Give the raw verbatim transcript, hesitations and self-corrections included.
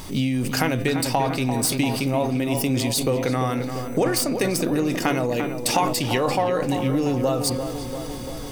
You've kind of been talking and speaking, all the many things you've spoken on. What are some things that really kind of like talk to your heart and that you really love?